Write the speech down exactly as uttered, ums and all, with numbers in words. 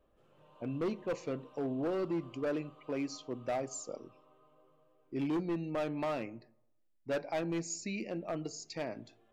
and make of it a worthy dwelling place for thyself. Illumine my mind, that I may see and understand